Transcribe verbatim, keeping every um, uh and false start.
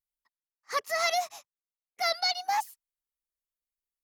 初春頑張ります。